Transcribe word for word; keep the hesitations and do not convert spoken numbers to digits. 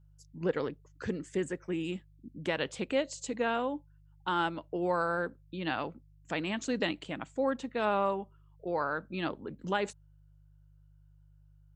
literally couldn't physically get a ticket to go, um, or, you know, financially they can't afford to go, or, you know, life